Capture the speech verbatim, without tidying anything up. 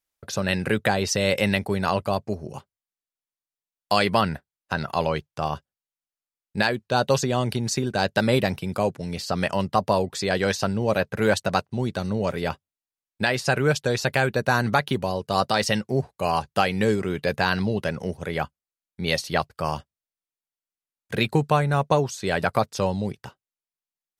Laaksonen rykäisee ennen kuin alkaa puhua. Aivan, hän aloittaa. Näyttää tosiaankin siltä, että meidänkin kaupungissamme on tapauksia, joissa nuoret ryöstävät muita nuoria. Näissä ryöstöissä käytetään väkivaltaa tai sen uhkaa tai nöyryytetään muuten uhria, mies jatkaa. Riku painaa paussia ja katsoo muita.